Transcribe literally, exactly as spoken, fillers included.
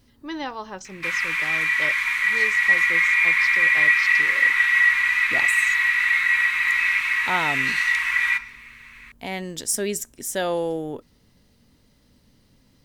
I mean, they all have some disregard, but his has this extra edge to it. Yes. Um, and so he's, so